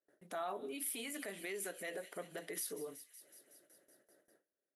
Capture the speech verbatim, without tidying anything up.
e tal, e física, às vezes, até da própria da pessoa.